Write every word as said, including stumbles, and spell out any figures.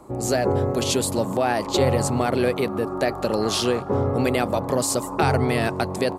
Z, пущу слова через марлю и детектор лжи. У меня вопросов армия, ответ